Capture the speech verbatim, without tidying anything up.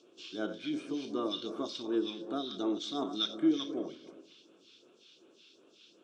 l'adjutant de façon horizontale dans le sens de la queue à la pointe.